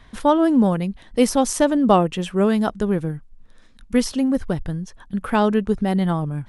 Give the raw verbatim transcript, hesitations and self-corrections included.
The following morning they saw seven barges rowing up the river, bristling with weapons and crowded with men in armour.